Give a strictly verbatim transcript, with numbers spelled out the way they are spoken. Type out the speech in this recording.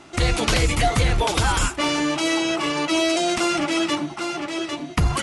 Careful, baby, don't get more hot.